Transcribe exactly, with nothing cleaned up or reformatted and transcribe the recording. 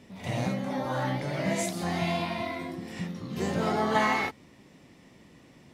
And the wondrous land, little light.